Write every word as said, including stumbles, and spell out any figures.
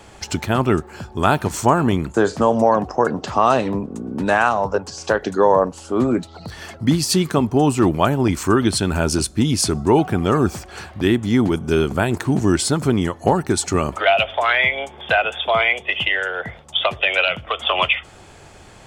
to counter lack of farming. There's no more important time now than to start to grow our own food. B C composer Wiley Ferguson has his piece, A Broken Earth, debut with the Vancouver Symphony Orchestra. Gratifying, satisfying to hear something that I've put so much